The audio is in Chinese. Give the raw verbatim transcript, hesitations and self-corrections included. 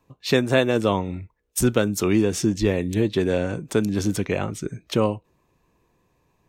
现在那种资本主义的世界，你就会觉得真的就是这个样子，就